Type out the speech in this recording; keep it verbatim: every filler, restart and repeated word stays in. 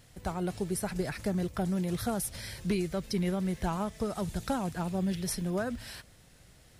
يتعلق بسحب أحكام القانون الخاص بضبط نظام التعاقد أو تقاعد أعضاء مجلس النواب